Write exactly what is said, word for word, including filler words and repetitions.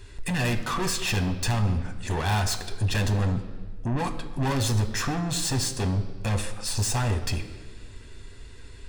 In a Christian tongue, you asked, gentlemen, what was the true system of society?